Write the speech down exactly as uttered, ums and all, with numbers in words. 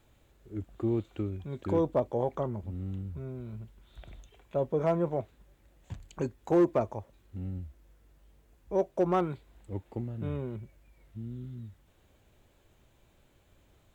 Ikut Ikut Paco kama po. Mm. Tapos ano po? Ikut Paco. Mm. Okuman. Okuman. Mm. Mm.